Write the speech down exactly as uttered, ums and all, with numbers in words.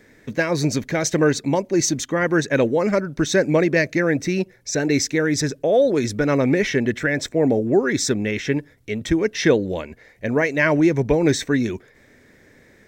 Thousands of customers, monthly subscribers, and a one hundred percent money-back guarantee, Sunday Scaries has always been on a mission to transform a worrisome nation into a chill one. And right now, we have a bonus for you.